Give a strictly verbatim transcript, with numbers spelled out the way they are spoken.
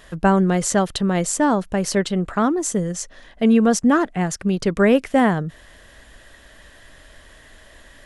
bound myself to myself by certain promises, and you must not ask me to break them.